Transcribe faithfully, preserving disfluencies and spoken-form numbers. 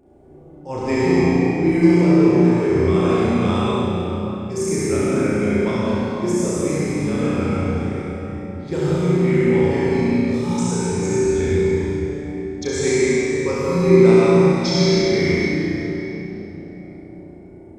और तेरे पेड़ों पर उड़ते हुए हमारा ईमान इसके रंग बिरंगे पंख इस सफेद दुनिया में रंग भरते हैं। यहाँ के पेड़ पौधे भी खास तरीके से सजे होते हैं, जैसे बर्फीले इलाकों में चीड़ के पेड़।